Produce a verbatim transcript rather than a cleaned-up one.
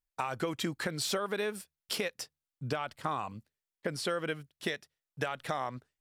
uh, go to conservative kit dot com, conservative kit dot com,